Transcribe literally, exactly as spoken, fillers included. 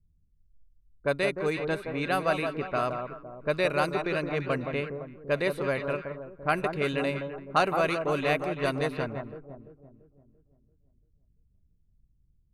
ਕਦੇ ਕੋਈ ਤਸਵੀਰਾਂ ਵਾਲੀ ਕਿਤਾਬ, ਕਦੇ ਰੰਗ-ਬਿਰੰਗੇ ਬੰਟੇ, ਕਦੇ ਸਵੈਟਰ, ਖੰਡ-ਖੇਲਣੇ, ਹਰ ਵਾਰੀ ਉਹ ਲੈ ਕੇ ਜਾਂਦੇ ਸਨ.